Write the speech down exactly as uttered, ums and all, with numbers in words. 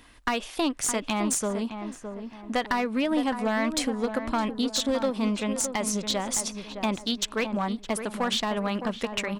I think, said Anne slowly, that I really have learned to look upon each little hindrance as a jest, and each great one as the foreshadowing of victory.